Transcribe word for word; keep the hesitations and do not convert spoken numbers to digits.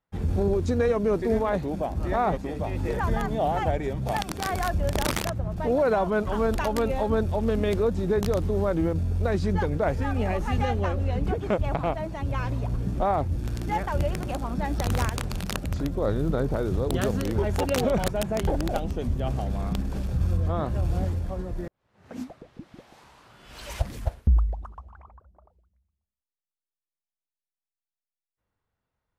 补今天有没有督麦？督访啊，督访。今天没有安排联访。那你现在要觉得要怎么办？不会的，我们我们我们我们我们每隔几天就有督麦，你们耐心等待。所以你还是认为党员就是给黄珊珊压力啊？啊，现在党员一直给黄珊珊压力。奇怪，你是哪一台的？你还是还是认为黄珊珊以民党选比较好吗？啊。靠那边。